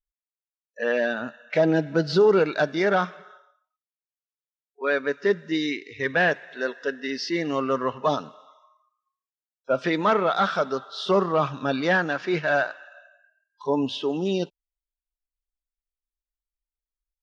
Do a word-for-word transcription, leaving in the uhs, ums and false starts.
كانت بتزور الأديرة وبتدي هبات للقديسين وللرهبان. ففي مرة أخذت سرة مليانة فيها خمسمائة